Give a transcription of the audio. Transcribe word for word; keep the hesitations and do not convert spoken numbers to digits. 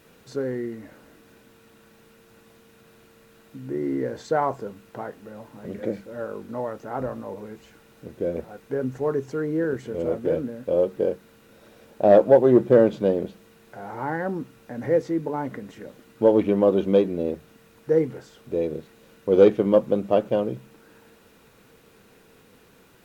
say be uh, south of Pikeville, I okay. guess, or north. I don't know which. Okay. I've been forty-three years since okay. I've been there. Okay. Uh, what were your parents' names? Uh, Hiram and Hetzie Blankenship. What was your mother's maiden name? Davis. Davis. Were they from up in Pike County?